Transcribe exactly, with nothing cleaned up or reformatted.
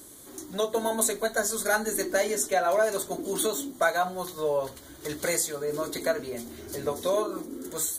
no tomamos en cuenta esos grandes detalles que a la hora de los concursos pagamos lo, el precio de no checar bien. El doctor pues